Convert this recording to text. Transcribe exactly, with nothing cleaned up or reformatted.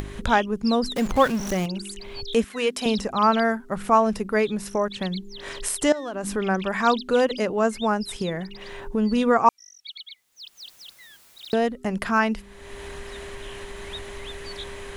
occupied with most important things, if we attain to honor or fall into great misfortune, still let us remember how good it was once here, when we were all good and kind.